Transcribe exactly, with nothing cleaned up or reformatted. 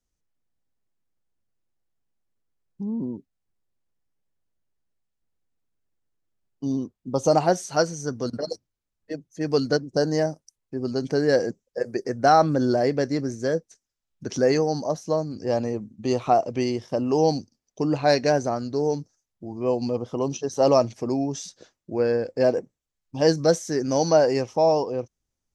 مم. مم. بس انا حاسس حاسس البلدان، في في بلدان تانية في بلدان تانية الدعم من اللعيبة دي بالذات بتلاقيهم أصلا يعني بيح... بيخلوهم كل حاجة جاهزة عندهم، وما بيخلوهمش يسألوا عن فلوس، ويعني بحيث بس إن هما يرفعوا